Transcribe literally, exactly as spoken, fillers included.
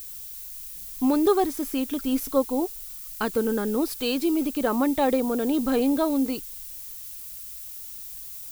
ముందు వరుస సీట్లు తీసుకోకు. అతను నన్ను స్టేజి మీదికి రమ్మంటాడేమోనని భయంగా ఉంది.